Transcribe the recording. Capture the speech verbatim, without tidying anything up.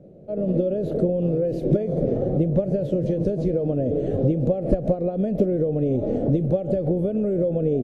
Îmi doresc un respect din partea societății române, din partea Parlamentului României, din partea Guvernului României.